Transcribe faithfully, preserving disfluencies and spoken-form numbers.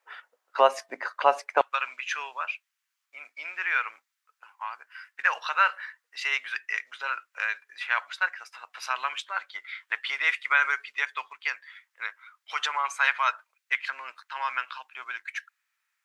Klasik klasik kitapların birçoğu var. İn, indiriyorum abi. Bir de o kadar şey güzel, güzel şey yapmışlar ki, tasarlamışlar ki yani P D F gibi, hani böyle P D F'de okurken yani kocaman sayfa ekranını tamamen kaplıyor, böyle küçük